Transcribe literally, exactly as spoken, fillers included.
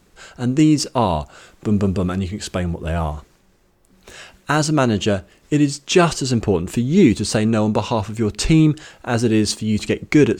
And these are boom, boom, boom, and you can explain what they are. As a manager, it is just as important for you to say no on behalf of your team as it is for you to get good at